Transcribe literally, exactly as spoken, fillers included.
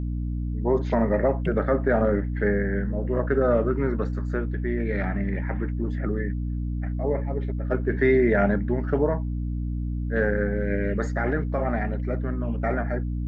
بص انا جربت دخلت يعني في موضوع كده بيزنس، بس خسرت فيه يعني حبة فلوس حلوين. اول حاجة دخلت فيه يعني بدون خبرة. آه، بس اتعلمت طبعا، يعني طلعت منه متعلم حاجات